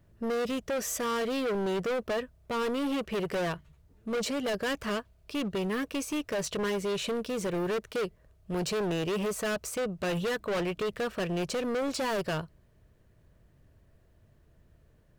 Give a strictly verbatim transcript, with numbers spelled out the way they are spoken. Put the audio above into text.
मेरी तो सारी उम्मीदों पर पानी ही फिर गया। मुझे लगा था कि बिना किसी कस्टमाइजेशन की ज़रूरत के मुझे मेरे हिसाब से बढ़िया क्वालिटी का फर्नीचर मिल जाएगा।